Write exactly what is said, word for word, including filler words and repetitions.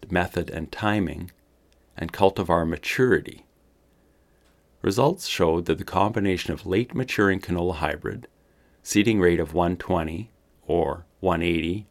method and timing, and cultivar maturity. Results showed that the combination of late maturing canola hybrid, seeding rate of one twenty or one eighty